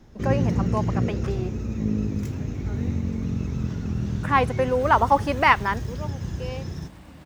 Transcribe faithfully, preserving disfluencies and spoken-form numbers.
ก็ยังเห็นทำตัวปกติดีใครจะไปรู้หรอว่าเขาคิดแบบนั้น